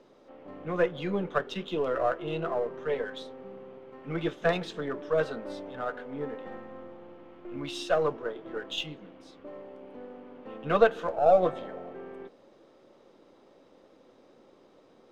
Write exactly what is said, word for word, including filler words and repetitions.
Know that you in particular are in our prayers, and we give thanks for your presence in our community, and we celebrate your achievements. And know that for all of you,